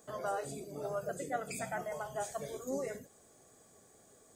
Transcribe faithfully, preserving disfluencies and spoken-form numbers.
bawa ibu, tapi kalau misalkan memang nggak keburu ya